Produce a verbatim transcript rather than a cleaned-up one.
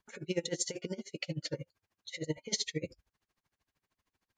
contributed significantly to the history.